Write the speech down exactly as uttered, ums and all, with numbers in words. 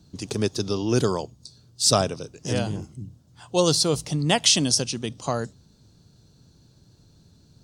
to commit to the literal side of it. And yeah. Well, so if connection is such a big part,